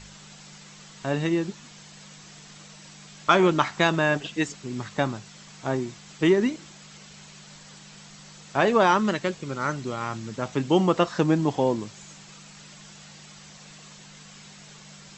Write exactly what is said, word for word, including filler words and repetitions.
هل هي دي؟ ايوه المحكمة، مش اسم المحكمة. ايوه هي دي. ايوه يا عم انا اكلت من عنده يا عم، ده في البوم طخ منه خالص.